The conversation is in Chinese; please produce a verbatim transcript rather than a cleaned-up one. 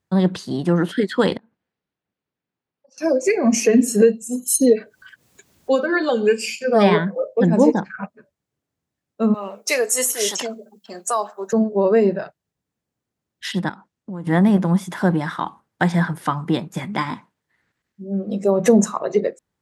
那个皮就是脆脆的。还有这种神奇的机器，我都是冷着吃的。对呀、啊，我我想去查查。嗯，这个机器听起来挺造福中国胃的。是的，我觉得那个东西特别好，而且很方便简单。嗯，你给我种草了这个。